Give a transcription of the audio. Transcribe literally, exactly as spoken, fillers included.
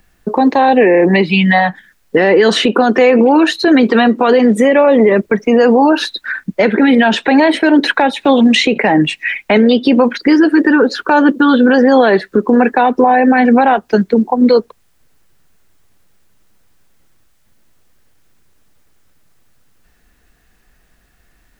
contar. Imagina, eh, eles ficam até agosto, a mim também podem dizer, olha, a partir de agosto, é porque imagina, os espanhóis foram trocados pelos mexicanos, a minha equipa portuguesa foi tro- trocada pelos brasileiros, porque o mercado lá é mais barato, tanto um como do outro.